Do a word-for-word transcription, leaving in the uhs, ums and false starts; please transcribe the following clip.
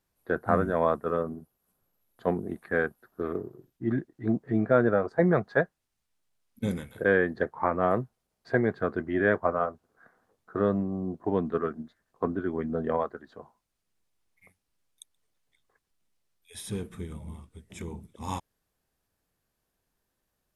이제 다른 음. 영화들은 좀 이렇게 그 일, 인, 인간이라는 생명체에 네네네. 이제 관한 생명체 어떤 미래에 관한 그런 부분들을 건드리고 있는 영화들이죠. 에스에프 영화 그쪽. 아,